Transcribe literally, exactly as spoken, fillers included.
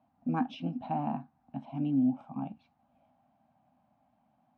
matching pair of hemimorphite.